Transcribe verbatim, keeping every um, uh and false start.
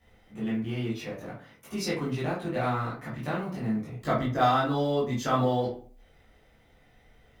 dell'N B A eccetera. Ti sei congelato da capitano o tenente? Capitano, diciamo